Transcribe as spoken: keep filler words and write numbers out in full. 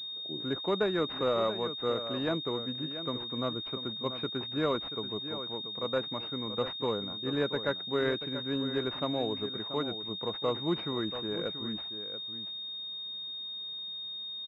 Легко дается Легко вот дается, клиента вот, убедить клиента в том, что надо что-то вообще-то сделать, чтобы сделать, чтобы продать машину достойно? достойно? Или это как бы это через как две недели само уже приходит, вы просто озвучиваете, озвучиваете эту истину?